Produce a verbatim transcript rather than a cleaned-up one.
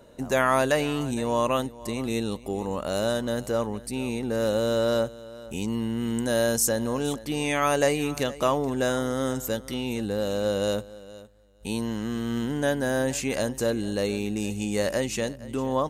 زد عليه ورتل القرآن ترتيلا إنا سنلقي عليك قولا ثقيلا إن ناشئة الليل هي أشد وطئا